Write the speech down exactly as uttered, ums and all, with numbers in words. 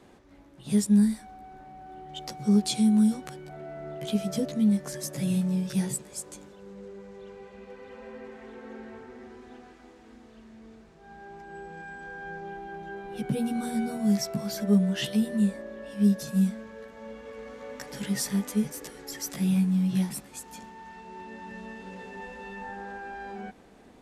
Я знаю, что, получая мой опыт, приведет меня к состоянию ясности. Я принимаю новые способы мышления и видения, которые соответствуют состоянию ясности.